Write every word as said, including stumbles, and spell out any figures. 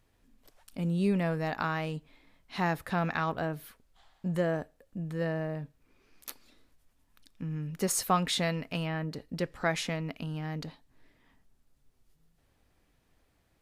And you know that I have come out of the the um, dysfunction and depression and